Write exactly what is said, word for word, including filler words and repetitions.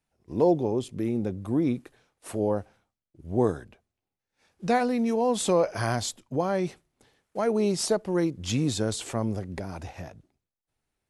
Logos being the Greek for word. Darlene, you also asked why, why we separate Jesus from the Godhead.